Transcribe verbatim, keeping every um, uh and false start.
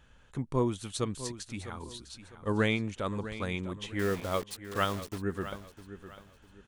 composed of some sixty houses, arranged on the plain which hereabouts crowns the river bank.